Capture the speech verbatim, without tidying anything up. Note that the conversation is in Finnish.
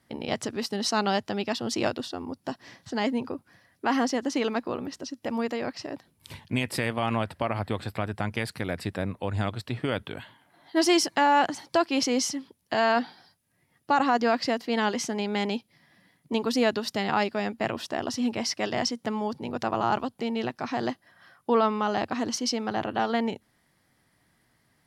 niin et sä pystynyt sanoa, että mikä sun sijoitus on, mutta sä näit niin kuin vähän sieltä silmäkulmista sitten muita juoksijoita. Niin, että se ei vaan ole, että parhaat juoksijat laitetaan keskelle, että siitä on ihan oikeasti hyötyä. No siis äh, toki siis äh, parhaat juoksijat finaalissa niin meni niin kuin sijoitusten ja aikojen perusteella siihen keskelle ja sitten muut niin kuin tavallaan arvottiin niille kahdelle ulommalle ja kahdelle sisimmälle radalle. Niin